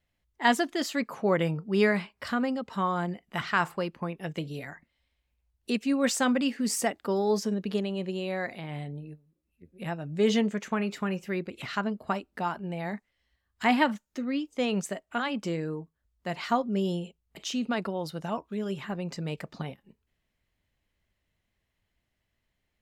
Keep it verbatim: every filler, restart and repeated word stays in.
As of this recording, we are coming upon the halfway point of the year. If you were somebody who set goals in the beginning of the year and you, you have a vision for twenty twenty-three, but you haven't quite gotten there, I have three things that I do that help me achieve my goals without really having to make a plan.